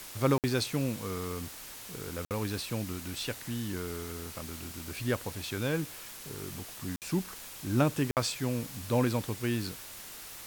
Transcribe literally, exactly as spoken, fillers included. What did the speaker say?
valorisation, euh, euh, la valorisation de, de circuits, euh, enfin de, de, de filières professionnelles, euh, beaucoup plus souple, l'intégration dans les entreprises